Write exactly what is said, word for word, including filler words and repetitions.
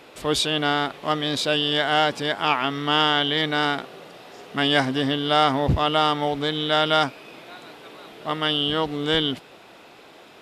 أنفسنا ومن سيئات أعمالنا، من يهده الله فلا مضل له ومن يضلل